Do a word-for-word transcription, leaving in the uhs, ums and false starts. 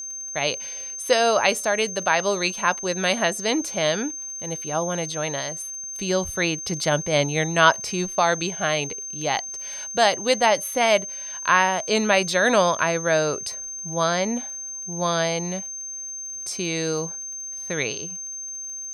right? So I started the Bible recap with my husband, Tim. And if y'all want to join us, feel free to jump in. You're not too far behind yet. But with that said, uh, in my journal, I wrote one, one, two, three.